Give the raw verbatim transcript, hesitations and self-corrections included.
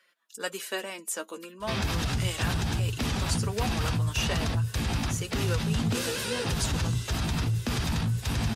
La differenza con il mondo era che il nostro uomo la conosceva, seguiva quindi la via del suo bambino.